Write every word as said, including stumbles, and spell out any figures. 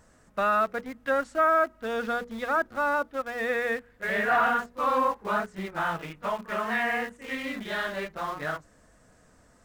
Pa petite sotte, je t'y rattraperai. Hélas, pourquoi si Marie ton cœur est si bien et ton garçon?